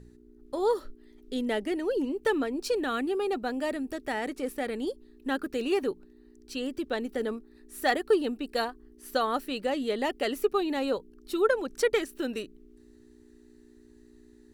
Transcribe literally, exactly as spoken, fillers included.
ఓహ్! ఈ నగను ఇంత మంచి నాణ్యమైన బంగారంతో తయారు చేసారని నాకు తెలియదు. చేతి పనితనం, సరకు ఎంపిక సాఫీగా ఎలా కలిసిపోయినాయో చూడ ముచ్చటేస్తుంది.